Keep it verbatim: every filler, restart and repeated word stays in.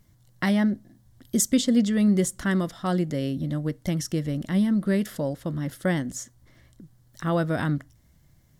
I am, especially during this time of holiday, you know, with Thanksgiving, I am grateful for my friends. However, I'm